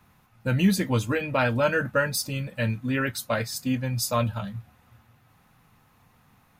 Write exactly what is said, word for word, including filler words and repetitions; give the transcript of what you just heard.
The music was written by Leonard Bernstein and lyrics by Stephen Sondheim.